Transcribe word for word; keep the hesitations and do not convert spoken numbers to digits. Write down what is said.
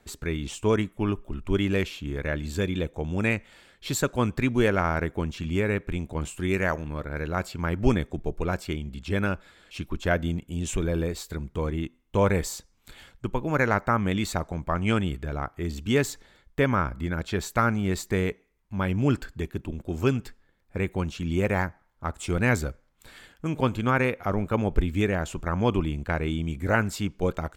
spre istoricul, culturile și realizările comune și să contribuie la reconciliere prin construirea unor relații mai bune cu populația indigenă și cu cea din insulele strâmtorii Torres. După cum relata Melissa Compagnoni de la S B S, tema din acest an este mai mult decât un cuvânt, reconcilierea acționează. În continuare, aruncăm o privire asupra modului în care imigranții pot